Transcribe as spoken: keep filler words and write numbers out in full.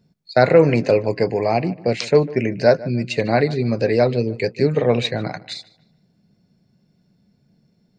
S'ha reunit el vocabulari per ser utilitzat en diccionaris i materials educatius relacionats.